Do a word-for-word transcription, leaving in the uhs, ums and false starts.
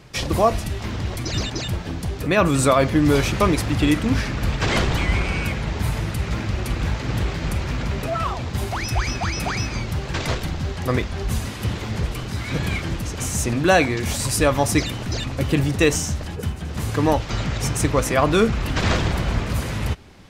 Droite. Merde, vous auriez pu me, je sais pas, m'expliquer les touches. Non mais... C'est une blague, je suis censé avancer à quelle vitesse? Comment? C'est quoi, c'est R deux?